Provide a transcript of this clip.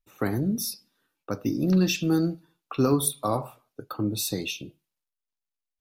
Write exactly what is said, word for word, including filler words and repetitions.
friends, but the Englishman closed off the conversation.